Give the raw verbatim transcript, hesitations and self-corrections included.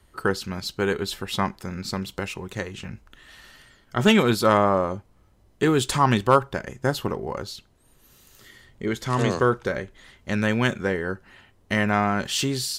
Christmas, but it was for something, some special occasion. I think it was, uh, it was Tommy's birthday. That's what it was. It was Tommy's huh. birthday, and they went there, and uh, she's